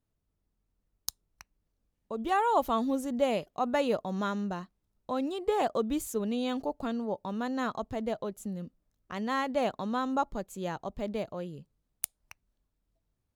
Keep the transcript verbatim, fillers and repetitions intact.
Obiara of anhuzi de obeye omamba. Onyi de obi so ne yenko kwan wo omana opede otinim. Ana de omamba potia opede oye.